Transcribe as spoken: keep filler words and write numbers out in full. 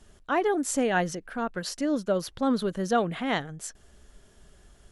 I don't say Isaac Cropper steals those plums with his own hands.